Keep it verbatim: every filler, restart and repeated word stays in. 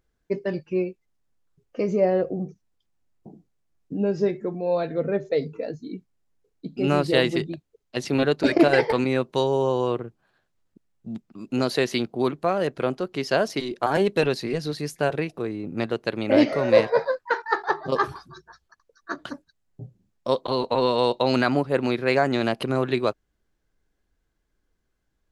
¿Qué tal que, que sea un, no sé, como algo re fake así, y que No sí sé, sea un ahí sí, bollito? ahí sí me lo tuve que haber comido por, no sé, sin culpa, de pronto quizás, y, ay, pero sí, eso sí está rico, y me lo termino de comer. O, o, o, o, o una mujer muy regañona que me obligó a